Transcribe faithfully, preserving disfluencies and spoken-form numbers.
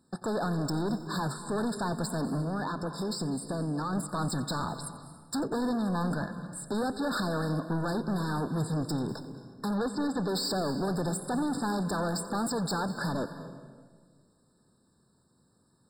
They on Indeed have forty-five percent more applications than non-sponsored jobs. Don't wait any longer. Speed up your hiring right now with Indeed. And listeners of this show will get a seventy-five dollars sponsored job credit